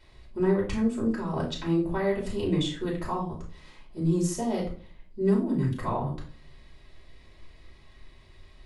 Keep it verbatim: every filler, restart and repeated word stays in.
When I returned from college, I inquired of Hamish who had called, and he said no one had called.